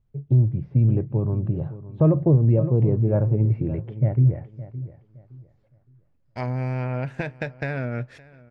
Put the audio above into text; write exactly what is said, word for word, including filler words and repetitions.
Invisible por un día. Solo por un día podrías llegar a ser invisible. ¿Qué harías? Ah,